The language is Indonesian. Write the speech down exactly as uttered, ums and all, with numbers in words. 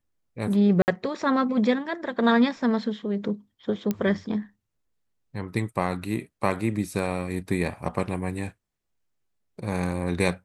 Ya, Di Batu sama Pujan kan terkenalnya sama susu itu, susu freshnya. yang penting pagi pagi bisa itu ya apa namanya eh, lihat